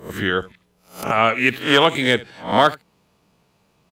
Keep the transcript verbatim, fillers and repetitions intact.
here. Uh, you're looking at market